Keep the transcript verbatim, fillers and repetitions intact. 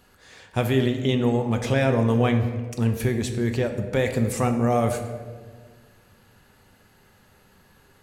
Havili Eno McLeod on the wing, and Fergus Burke out the back in the front row.